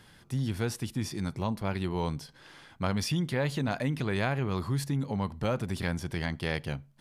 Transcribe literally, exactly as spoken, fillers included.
die gevestigd is in het land waar je woont. Maar misschien krijg je na enkele jaren wel goesting om ook buiten de grenzen te gaan kijken.